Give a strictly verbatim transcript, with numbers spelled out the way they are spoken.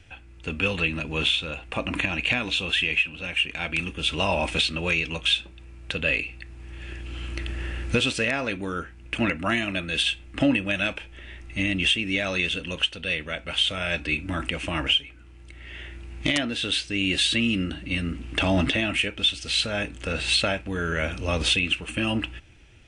the building that was uh, Putnam County Cattle Association was actually I B Lucas Law Office in the way it looks today. This is the alley where Tony Brown and this pony went up, and you see the alley as it looks today, right beside the Markdale Pharmacy. And this is the scene in Tolland Township. This is the site, the site where uh, a lot of the scenes were filmed.